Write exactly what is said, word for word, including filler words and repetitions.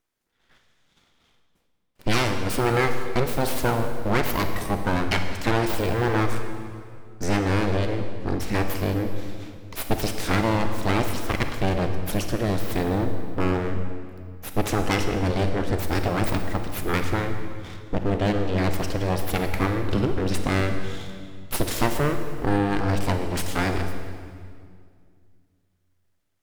Ja, also noch Infos zur WhatsApp-Gruppe. Ich kann euch sie immer noch sehr nahelegen und ins Herz legen. Es wird sich gerade fleißig verabredet zur Studioszene. Es wird schon gleich überlegt, noch eine zweite WhatsApp-Gruppe zu machen, mit Modellen, die halt zur Studioszene kommen, mhm. um sich da zu treffen. Aber ich glaube, das gerade